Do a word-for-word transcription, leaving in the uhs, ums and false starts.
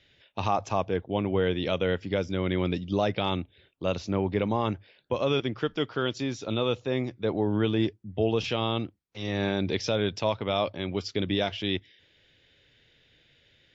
a hot topic one way or the other. If you guys know anyone that you'd like on, let us know. We'll get them on. But other than cryptocurrencies, another thing that we're really bullish on and excited to talk about, and what's going to be actually